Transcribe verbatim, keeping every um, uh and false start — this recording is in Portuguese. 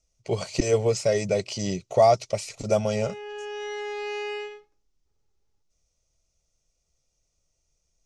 porque eu vou sair daqui quatro para cinco da manhã.